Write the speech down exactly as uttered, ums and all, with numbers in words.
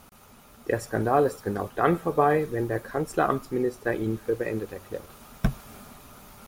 Der Skandal ist genau dann vorbei, wenn der Kanzleramtsminister ihn für beendet erklärt.